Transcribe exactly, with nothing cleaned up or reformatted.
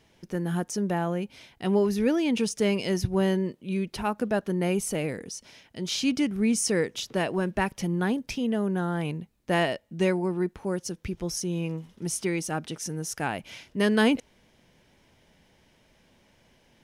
within the Hudson Valley. And what was really interesting is when you talk about the naysayers, and she did research that went back to nineteen oh nine, that there were reports of people seeing mysterious objects in the sky. Now, nineteen